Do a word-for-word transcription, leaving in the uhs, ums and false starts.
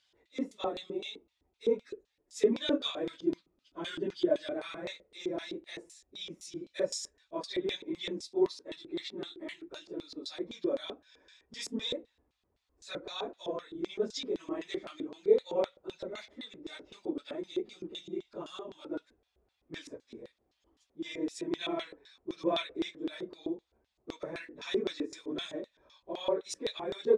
इस बारे में एक सेमिनार का आयोजन आयोजन किया जा रहा है। ए I S E C S Australian Indian sports educational and cultural society द्वारा, जिसमें सरकार और यूनिवर्सिटी के नुमाइंदे शामिल होंगे और अंतर्राष्ट्रीय विद्यार्थियों को बताएंगे कि उनके लिए कहाँ मदद मिल सकती है। ये सेमिनार बुधवार एक जुलाई को दोपहर ढाई बजे से होना है और इसके आयोजक